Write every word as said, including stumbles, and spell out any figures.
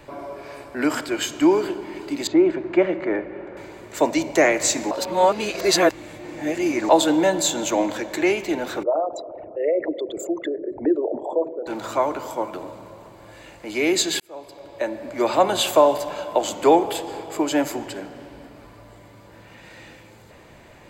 Luchters door die de zeven kerken van die tijd symboliseren. Als een mensenzoon gekleed in een gewaad, reikend tot de voeten, het middel omgord met een gouden gordel. En Jezus valt en Johannes valt als dood voor zijn voeten.